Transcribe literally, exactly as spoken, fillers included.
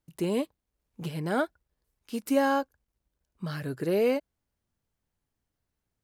कितें, घेना? कित्याक? म्हारग रे?